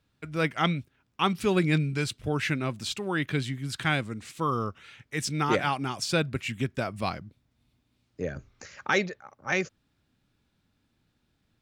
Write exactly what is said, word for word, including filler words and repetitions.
like I'm I'm filling in this portion of the story because you can just kind of infer. It's not yeah. out and out said, but you get that vibe. Yeah, I I